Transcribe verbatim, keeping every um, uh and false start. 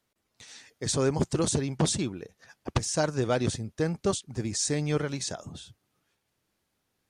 Eso demostró ser imposible, a pesar de varios intentos de diseño realizados.